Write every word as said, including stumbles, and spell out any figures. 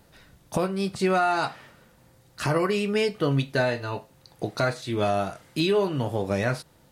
こんにちは。カロリーメイトみたいなお菓子はイオンの方が安